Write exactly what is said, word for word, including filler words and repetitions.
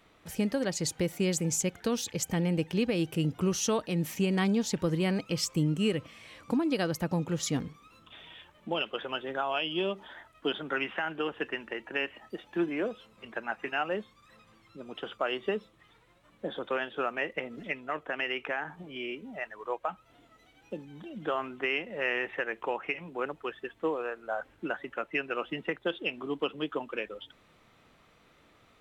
por ciento de las especies de insectos están en declive y que incluso en cien años se podrían extinguir. ¿Cómo han llegado a esta conclusión? Bueno, pues hemos llegado a ello pues revisando setenta y tres estudios internacionales de muchos países, sobre todo en, Sudam- en, en Norteamérica y en Europa, donde eh, se recogen, bueno, pues esto, la, la situación de los insectos en grupos muy concretos.